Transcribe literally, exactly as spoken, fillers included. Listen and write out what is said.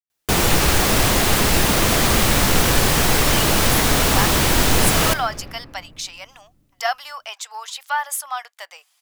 Serological ಪರೀಕ್ಷೆಯನ್ನು W H O ಶಿಫಾರಸು ಮಾಡುತ್ತದೆ.